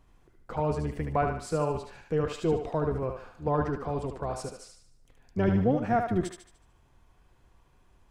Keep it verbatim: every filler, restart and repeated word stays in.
cause anything by themselves. They are still part of a larger causal process. Now, you won't have to